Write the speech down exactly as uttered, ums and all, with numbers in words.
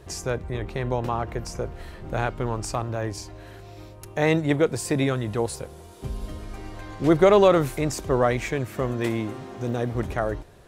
It's that, you know, Camberwell markets that, that happen on Sundays. And you've got the city on your doorstep. We've got a lot of inspiration from the, the neighbourhood character.